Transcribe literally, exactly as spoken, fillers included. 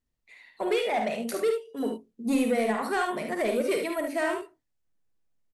Không biết là bạn có biết một gì về nó không? Bạn có thể giới thiệu cho mình không?